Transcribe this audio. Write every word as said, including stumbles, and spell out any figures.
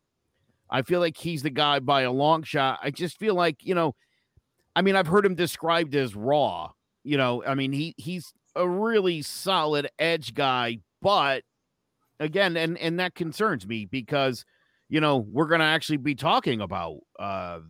I feel like he's the guy by a long shot. I just feel like, you know, I mean, I've heard him described as raw, you know, I mean, he he's a really solid edge guy, but again, and, and that concerns me because, you know, we're going to actually be talking about uh,